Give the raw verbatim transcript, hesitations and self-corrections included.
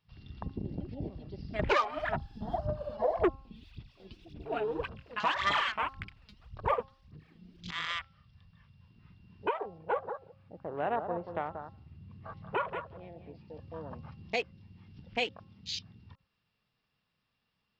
Okay, let up when we stop. I can if he's still pulling. Hey! Hey! Shh!